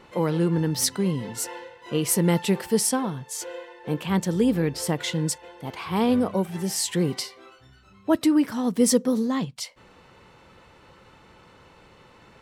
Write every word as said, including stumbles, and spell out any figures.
or aluminum screens, asymmetric facades, and cantilevered sections that hang over the street. What do we call visible light?